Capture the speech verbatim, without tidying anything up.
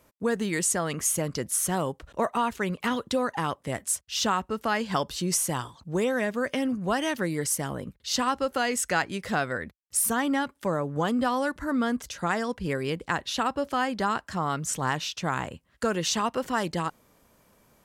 Whether you're selling scented soap or offering outdoor outfits, Shopify helps you sell. Wherever and whatever you're selling, Shopify's got you covered. Sign up for a one dollar per month trial period at shopify dot com slash try. Go to shopify dot com.